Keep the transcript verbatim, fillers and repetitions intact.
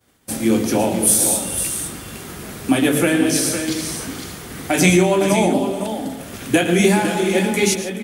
your jobs. My dear friends, I think you all know that we have the education